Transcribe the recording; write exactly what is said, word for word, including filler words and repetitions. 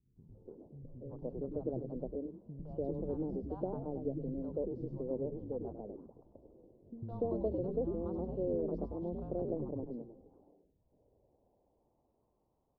Por cierto, que la presentación se ha hecho dramática al yacimiento visigodo de la Caleta. Son veinte minutos más que repasamos tras la información.